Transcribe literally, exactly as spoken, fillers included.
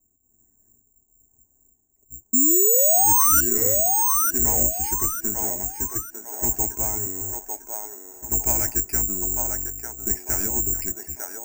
Et puis, euh, ce qui est marrant aussi, je sais pas si tu as déjà remarqué, c'est quand on parle, euh, on parle à quelqu'un de, d'extérieur ou d'objectif.